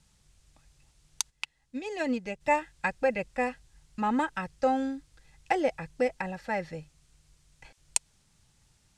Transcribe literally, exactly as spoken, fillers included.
Milioni ɖeka akpe ɖeka mama atɔ̃ ŋu ele akpe alafa eve.